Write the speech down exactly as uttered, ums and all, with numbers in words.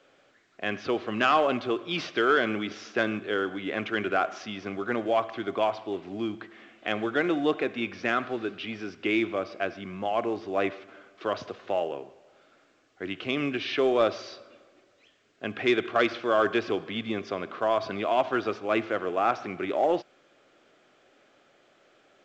And so from now until Easter, and we send, or we enter into that season, we're going to walk through the Gospel of Luke, and we're going to look at the example that Jesus gave us as he models life for us to follow. Right? He came to show us and pay the price for our disobedience on the cross, and he offers us life everlasting, but he also